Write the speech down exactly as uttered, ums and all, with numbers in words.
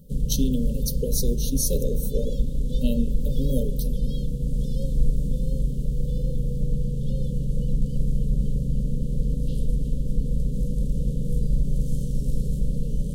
cappuccino and espresso, she settled for an Americano.